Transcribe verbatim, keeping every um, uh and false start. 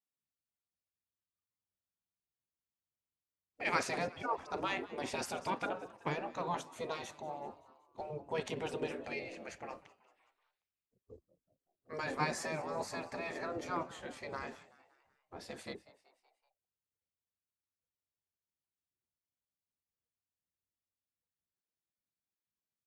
É, vai ser grande jogo também. Manchester Tottenham. Pá, eu nunca gosto de finais com, com, com equipas do mesmo país, mas pronto. Mas vai ser, vão ser três grandes jogos, as finais. Vai ser fixe.